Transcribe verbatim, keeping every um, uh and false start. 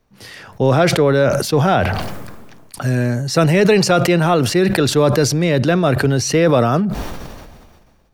Och här står det så här. Sanhedrin satt i en halvcirkel så att dess medlemmar kunde se varann.